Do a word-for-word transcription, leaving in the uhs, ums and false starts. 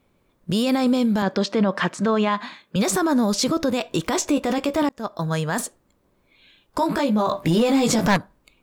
ビーエヌアイ メンバーとしての活動や皆様のお仕事で活かしていただけたらと思います。今回も ビーエヌアイ ジャパン